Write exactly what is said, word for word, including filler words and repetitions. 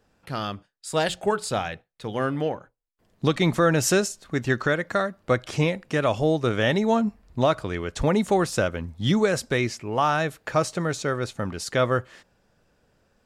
com slash courtside to learn more. Looking for an assist with your credit card but can't get a hold of anyone? Luckily, with twenty-four seven U S-based live customer service from Discover,